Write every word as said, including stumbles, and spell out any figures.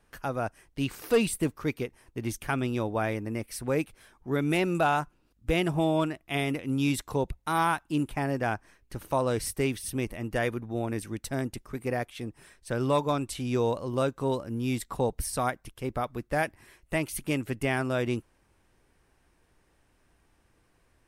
cover the feast of cricket that is coming your way in the next week. Remember, Ben Horne and News Corp are in Canada to follow Steve Smith and David Warner's return to cricket action. So log on to your local News Corp site to keep up with that. Thanks again for downloading.